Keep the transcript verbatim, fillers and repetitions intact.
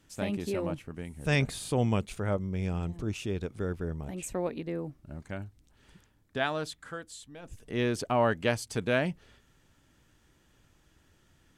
Thank, Thank you, you so much for being here. Thanks today. so much for having me on. Yeah. Appreciate it very, very much. Thanks for what you do. Okay. Dallas, Kurt Smith is our guest today.